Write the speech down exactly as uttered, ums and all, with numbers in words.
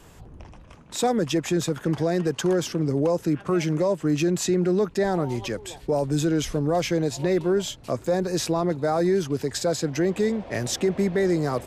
Some Egyptians have complained that tourists from the wealthy Persian Gulf region seem to look down on Egypt, while visitors from Russia and its neighbors offend Islamic values with excessive drinking and skimpy bathing outfits.